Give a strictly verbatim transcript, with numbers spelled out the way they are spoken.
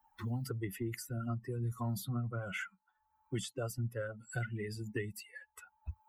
want to be fixed until the consumer version, which doesn't have a release date yet.